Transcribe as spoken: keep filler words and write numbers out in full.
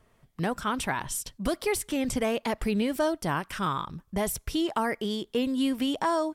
No contrast. Book your scan today at Prenuvo dot com. That's P R E N U V O